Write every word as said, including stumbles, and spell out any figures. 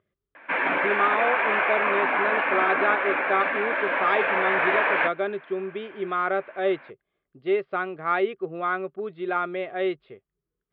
Simão international plaza एकटा ऊँच साठि मञ्जिलक गगनचुम्बी इमारत अछि जे शाङ्घाइक हुआङपू जिलामे अछि।